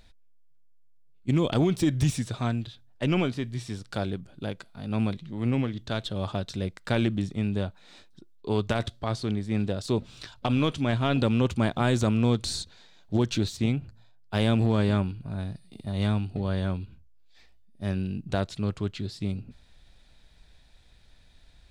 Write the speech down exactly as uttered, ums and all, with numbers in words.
you know, I wouldn't say this is hand. I normally say this is Caleb. Like I normally, we normally touch our heart. Like Caleb is in there, or that person is in there. So I'm not my hand. I'm not my eyes. I'm not what you're seeing. I am who I am. I, I am who I am, and that's not what you're seeing.